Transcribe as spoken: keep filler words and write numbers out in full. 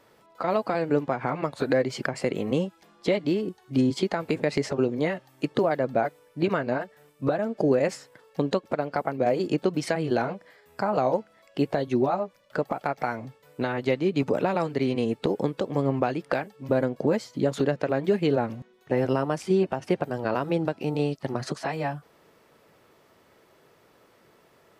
Kalau kalian belum paham maksud dari si kasir ini, jadi di Citampi versi sebelumnya itu ada bug di mana barang quest untuk perlengkapan bayi itu bisa hilang kalau kita jual ke Pak Tatang. Nah, jadi dibuatlah laundry ini itu untuk mengembalikan barang quest yang sudah terlanjur hilang. Player lama sih pasti pernah ngalamin bug ini, termasuk saya.